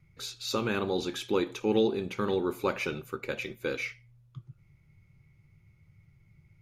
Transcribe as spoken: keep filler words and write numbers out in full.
Some animals exploit total internal reflection for catching fish.